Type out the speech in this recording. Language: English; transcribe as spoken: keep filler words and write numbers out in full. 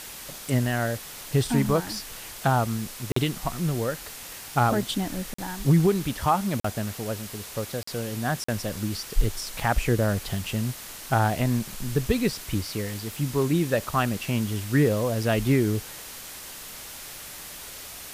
in our history uh-huh. books. Um, they didn't harm the work. Um, Fortunately for them. We wouldn't be talking about them if it wasn't for this protest. So in that sense, at least, it's captured our attention. Uh, and the biggest piece here is if you believe that climate change is real, as I do,